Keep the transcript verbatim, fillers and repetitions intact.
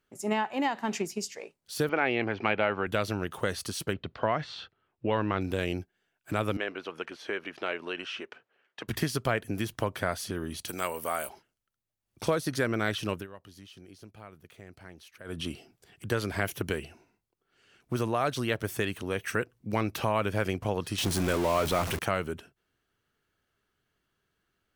It's in our in our country's history. seven A M has made over a dozen requests to speak to Price, Warren Mundine and other members of the Conservative No leadership to participate in this podcast series to no avail. Close examination of their opposition isn't part of the campaign strategy. It doesn't have to be. With a largely apathetic electorate, one tired of having politicians in their lives after COVID,